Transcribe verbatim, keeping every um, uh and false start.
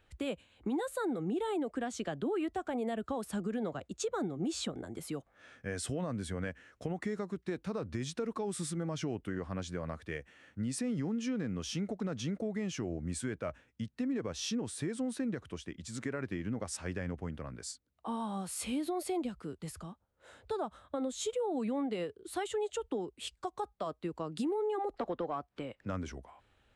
で、皆さんの未来の暮らしがどう豊かになるかを探るのが一番のミッションなんですよ。えー、そうなんですよね。この計画ってただデジタル化を進めましょうという話ではなくて、にせんよんじゅうねんの深刻な人口減少を見据えた、言ってみれば市の生存戦略として位置づけられているのが最大のポイントなんです。ああ、生存戦略ですか。ただあの資料を読んで最初にちょっと引っかかったっていうか疑問に思ったことがあって。何でしょうか。